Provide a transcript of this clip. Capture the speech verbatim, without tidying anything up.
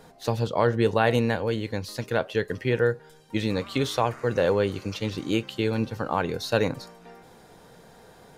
Software has R G B lighting, that way you can sync it up to your computer using the Q software, that way you can change the E Q and different audio settings.